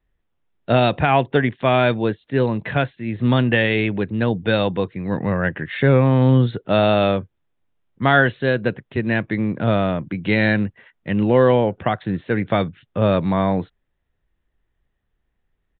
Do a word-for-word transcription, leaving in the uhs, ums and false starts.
Uh, Powell, thirty-five, was still in custody Monday with no bail booking, record shows. Uh, Myers said that the kidnapping uh, began in Laurel, approximately seventy-five uh, miles